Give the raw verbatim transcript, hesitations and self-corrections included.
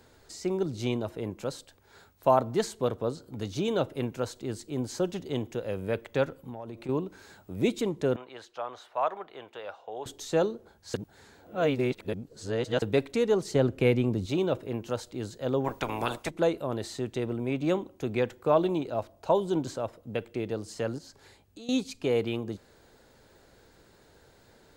single gene of interest. For this purpose, the gene of interest is inserted into a vector molecule, which in turn is transformed into a host cell. The bacterial cell carrying the gene of interest is allowed to multiply on a suitable medium to get colony of thousands of bacterial cells, each carrying the